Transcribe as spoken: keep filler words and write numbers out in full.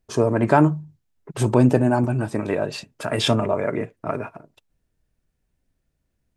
sudamericano, se pueden tener ambas nacionalidades. O sea, eso no lo veo bien, la verdad.